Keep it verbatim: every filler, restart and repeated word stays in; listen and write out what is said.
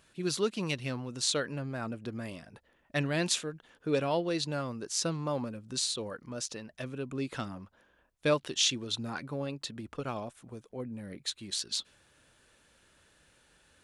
He was looking at him with a certain amount of demand, and Ransford, who had always known that some moment of this sort must inevitably come, felt that she was not going to be put off with ordinary excuses.